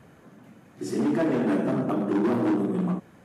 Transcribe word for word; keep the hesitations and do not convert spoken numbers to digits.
Di sini kan yang datang enam puluh dua ribu memang